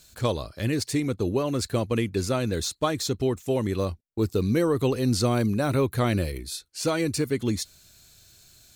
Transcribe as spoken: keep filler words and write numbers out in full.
Cullen and his team at the Wellness Company designed their spike support formula with the miracle enzyme nattokinase, scientifically